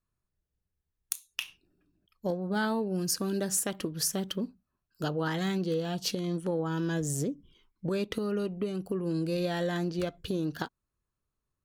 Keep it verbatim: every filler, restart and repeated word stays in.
Obubaawo bunsonda ssatu busatu nga bwa langi eya kyenvu ow'amazzi bwetooloddwa enkulungo eya langi ya ppinka.